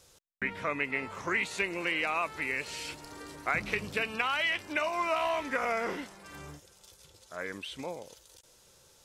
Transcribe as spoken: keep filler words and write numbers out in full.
Becoming increasingly obvious. I can deny it no longer. I am small.